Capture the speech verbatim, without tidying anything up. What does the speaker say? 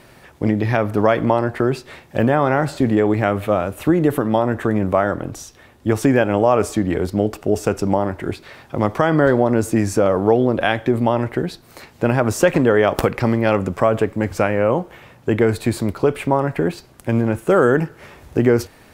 We need to have the right monitors. And now in our studio we have uh, three different monitoring environments. You'll see that in a lot of studios, multiple sets of monitors. Uh, my primary one is these uh, Roland Active monitors. Then I have a secondary output coming out of the Project Mix I O that goes to some Klipsch monitors. And then a third that goes